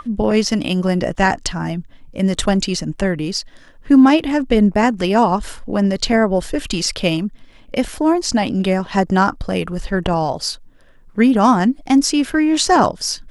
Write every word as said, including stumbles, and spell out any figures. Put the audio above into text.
boys in England at that time, in the twenties and thirties, who might have been badly off when the terrible fifties came if Florence Nightingale had not played with her dolls. Read on and see for yourselves.